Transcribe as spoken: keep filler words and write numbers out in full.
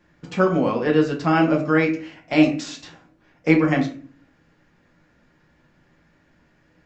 turmoil. It is a time of great angst. Abraham's